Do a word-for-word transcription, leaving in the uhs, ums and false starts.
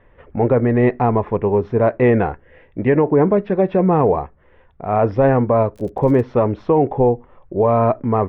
monga mene amafotokozera ena. Ndiyeno kuyamba chaka chamawa azayamba kukhomesa msonkho wa